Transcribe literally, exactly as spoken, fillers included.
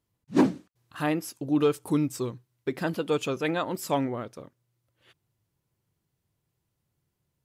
Heinz Rudolf Kunze, bekannter deutscher Sänger und Songwriter.